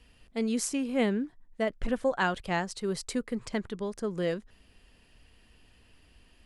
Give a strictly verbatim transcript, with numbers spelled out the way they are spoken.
And you see him, that pitiful outcast who is too contemptible to live,